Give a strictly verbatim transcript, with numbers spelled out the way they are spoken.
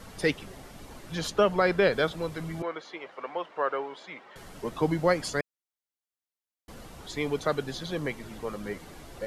take it. Just stuff like that. That's one thing we want to see. And for the most part, I will see. With Kobe White, saying, seeing what type of decision makers he's going to make.